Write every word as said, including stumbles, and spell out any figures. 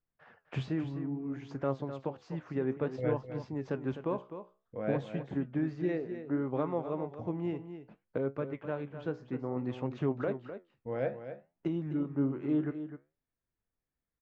Tu sais, où c'était un centre sportif où il n'y avait Ouais, patinoire, piscine et salle de sport. ouais. Ensuite, le deuxième, le vraiment, vraiment premier, euh, pas déclaré, tout ça, c'était dans des chantiers au black. Ouais. Et le, le, et le